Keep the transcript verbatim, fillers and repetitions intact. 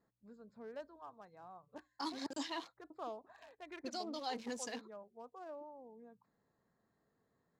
무슨 전래동화 마냥 아 맞아요. 그쵸. 그냥 그 그렇게 정도가 넘기고 아니었어요? 있었거든요. 맞아요. 그냥